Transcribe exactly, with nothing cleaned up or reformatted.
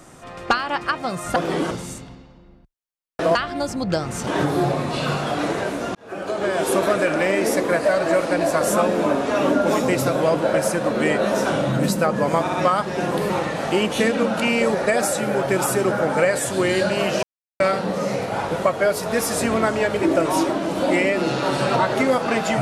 Para avançar nas mudanças. Eu sou Vanderlei, secretário de organização do Comitê Estadual do P C do B do Estado do Amapá, e entendo que o décimo terceiro Congresso ele joga um papel decisivo na minha militância, porque aqui eu aprendi